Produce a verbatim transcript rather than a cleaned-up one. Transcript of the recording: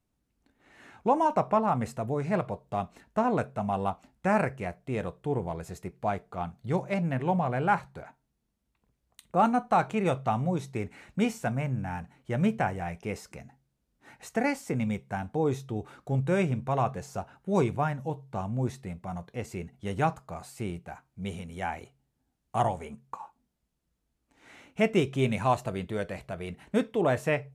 Lomalta palaamista voi helpottaa tallettamalla tärkeät tiedot turvallisesti paikkaan jo ennen lomalle lähtöä. Kannattaa kirjoittaa muistiin, missä mennään ja mitä jäi kesken. Stressi nimittäin poistuu, kun töihin palatessa voi vain ottaa muistiinpanot esiin ja jatkaa siitä, mihin jäi. Aro vinkkaa. Heti kiinni haastaviin työtehtäviin. Nyt tulee se,